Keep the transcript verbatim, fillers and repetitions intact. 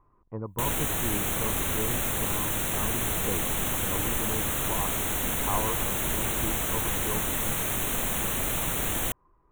and above the tree shone the big, round, shining space of an illuminated clock, the power of the antique Coca-Cola.